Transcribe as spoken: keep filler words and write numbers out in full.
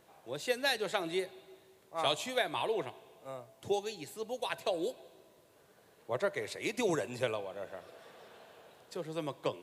我现在就上街，啊、小区外马路上，嗯，脱个一丝不挂跳舞。我这给谁丢人去了？我这是，就是这么梗。